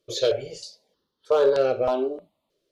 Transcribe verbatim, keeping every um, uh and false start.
s'ha vist, fan avant